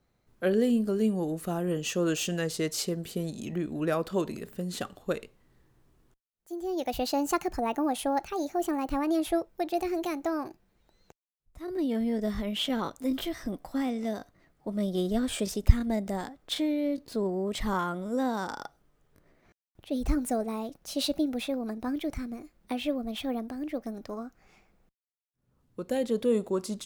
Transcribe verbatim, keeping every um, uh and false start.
而另一个令我无法忍受的是那些千篇一律、无聊透顶的分享会。今天有个学生下课跑来跟我说，他以后想来台湾念书，我觉得很感动。他们拥有的很少，但却很快乐。我们也要学习他们的知足常乐。这一趟走来，其实并不是我们帮助他们，而是我们受人帮助更多。我带着对于国际